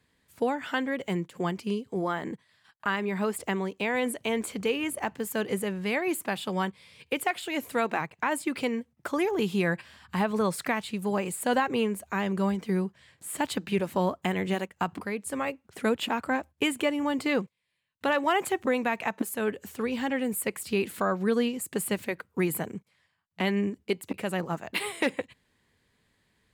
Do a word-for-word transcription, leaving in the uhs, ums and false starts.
four hundred twenty-one. I'm your host, Emily Ahrens, and today's episode is a very special one. It's actually a throwback. As you can clearly hear, I have a little scratchy voice, so that means I'm going through such a beautiful, energetic upgrade, so my throat chakra is getting one too. But I wanted to bring back episode three hundred sixty-eight for a really specific reason, and it's because I love it.